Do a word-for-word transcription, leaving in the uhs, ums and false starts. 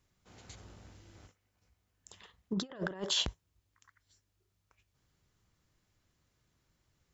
Гера Грач.